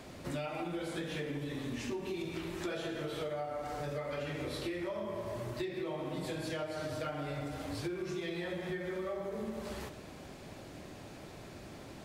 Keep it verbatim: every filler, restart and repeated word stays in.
na Uniwersytecie Muzyki i Sztuki w klasie profesora Edwarda Ziękowskiego. Dyplom licencjacki zdany z wyróżnieniem w ubiegłym roku.